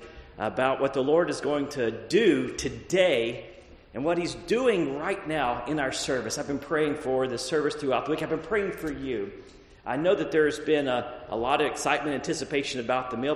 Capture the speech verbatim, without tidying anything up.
about what the Lord is going to do today and what he's doing right now in our service. I've been praying for this service throughout the week. I've been praying for you. I know that there's been a, a lot of excitement, anticipation about the meal.